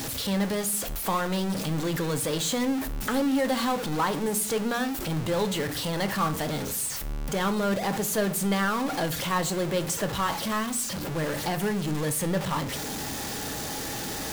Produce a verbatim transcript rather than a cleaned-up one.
cannabis, farming, and legalization, I'm here to help lighten the stigma and build your canna confidence. Download episodes now of Casually Baked the Podcast wherever you listen to podcasts.